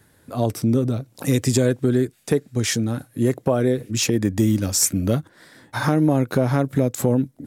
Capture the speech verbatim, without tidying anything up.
altında da e-ticaret böyle tek başına yekpare bir şey de değil aslında. Her marka, her platform